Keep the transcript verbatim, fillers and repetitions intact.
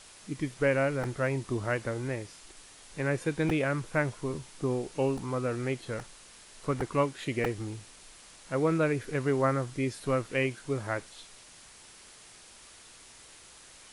It is better than trying to hide our nest, and I certainly am thankful to old Mother Nature for the cloak she gave me. I wonder if every one of these twelve eggs will hatch.